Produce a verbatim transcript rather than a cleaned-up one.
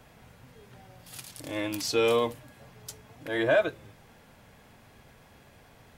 And so there you have it.